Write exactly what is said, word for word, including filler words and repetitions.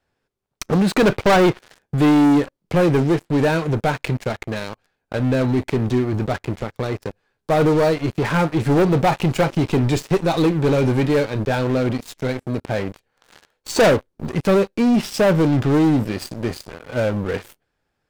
I'm just going to play the play the riff without the backing track now, and then we can do it with the backing track later. By the way, if you have, if you want the backing track, you can just hit that link below the video and download it straight from the page. So it's on an E seven groove, this this um, riff,